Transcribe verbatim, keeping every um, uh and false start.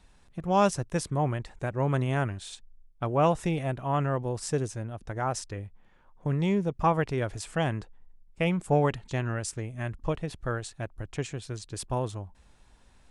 It was at this moment that Romanianus, a wealthy and honorable citizen of Tagaste, who knew the poverty of his friend, came forward generously and put his purse at Patricius's disposal.